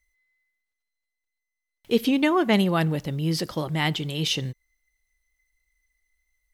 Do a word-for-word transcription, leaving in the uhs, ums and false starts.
If you know of anyone with a musical imagination,